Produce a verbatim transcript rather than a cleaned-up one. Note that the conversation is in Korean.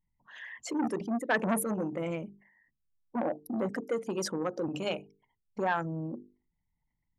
친구들이 힘들어하긴 했었는데 어 근데 그때 되게 좋았던 게 그냥